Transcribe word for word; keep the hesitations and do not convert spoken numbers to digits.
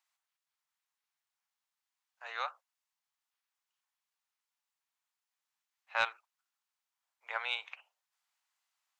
أيوه. حلو. جميل.